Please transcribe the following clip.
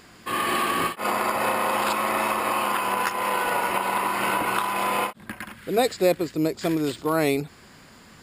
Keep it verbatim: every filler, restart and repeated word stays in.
The next step is to mix some of this grain